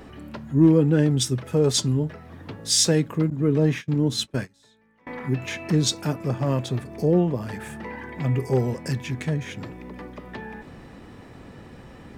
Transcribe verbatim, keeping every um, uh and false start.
Rua names the personal, sacred relational space which is at the heart of all life and all education.